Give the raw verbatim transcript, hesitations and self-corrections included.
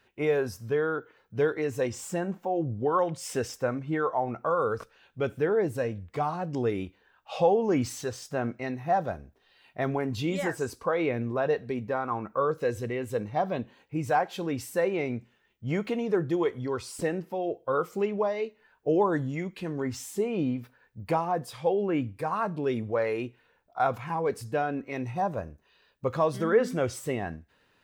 is there, there is a sinful world system here on earth, but there is a godly, holy system in heaven. And when Jesus yes. is praying, let it be done on earth as it is in heaven, he's actually saying, you can either do it your sinful earthly way, or you can receive God's holy, godly way of how it's done in heaven, because mm-hmm. there is no sin.